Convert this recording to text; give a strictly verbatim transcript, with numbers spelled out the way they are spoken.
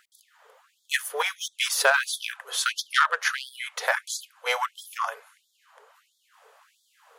If we would be satisfied with such arbitrary text, we would be fine.